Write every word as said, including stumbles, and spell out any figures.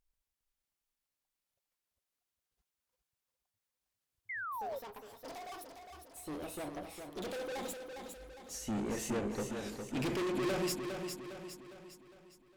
Sí, es cierto. ¿Y qué películas has visto? Sí, es cierto. ¿Y qué películas has visto?